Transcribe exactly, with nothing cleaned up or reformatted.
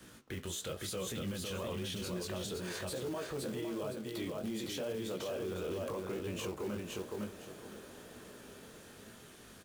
people's stuff. People's so I think you mentioned so auditions and this kind of stuff. So from my point of view, I do like music shows, I go to the prog group in Shawcromming.